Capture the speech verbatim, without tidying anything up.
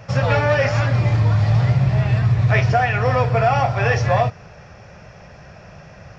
He's trying to run up and off with this one.